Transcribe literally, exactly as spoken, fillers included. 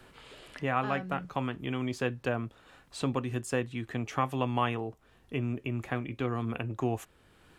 Yeah, I like um, that comment. You know, when he said um, somebody had said you can travel a mile in, in County Durham and go